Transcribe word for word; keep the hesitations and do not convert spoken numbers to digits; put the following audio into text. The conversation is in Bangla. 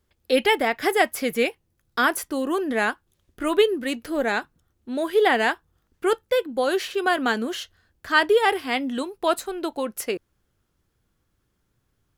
এটা দেখা যাচ্ছে যে আজ তরুণরা, প্রবীণ বৃদ্ধরা, মহিলারা, প্রত্যেক বয়সসীমার মানুষ খাদি আর হ্যান্ডলুম পছন্দ করছে।